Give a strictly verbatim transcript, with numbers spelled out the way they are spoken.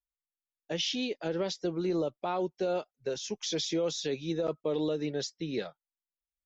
Així es va establir la pauta de successió seguida per la dinastia.